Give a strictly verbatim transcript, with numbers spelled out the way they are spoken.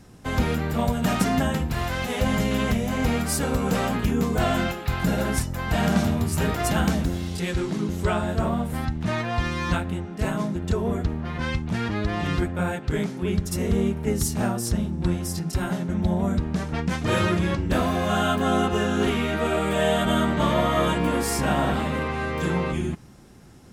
Calling out tonight, hey, so don't you run, cause now's the time. Tear the roof right off, knocking down the door, and brick by brick we take this house, ain't wasting time no more. Well, you know I'm a believer and I'm on your side. Don't you